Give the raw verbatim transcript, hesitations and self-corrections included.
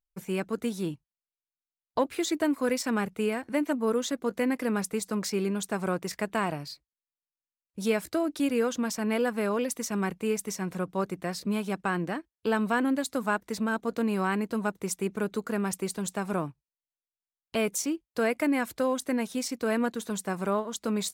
από τη γη. Όποιος ήταν χωρίς αμαρτία δεν θα μπορούσε ποτέ να κρεμαστεί στον ξύλινο σταυρό της κατάρας. Γι' αυτό ο Κύριος μας ανέλαβε όλες τις αμαρτίες της ανθρωπότητας μια για πάντα, λαμβάνοντας το βάπτισμα από τον Ιωάννη τον Βαπτιστή προτού κρεμαστεί στον σταυρό. Έτσι, το έκανε αυτό ώστε να χύσει το αίμα του στον σταυρό ως το μισθό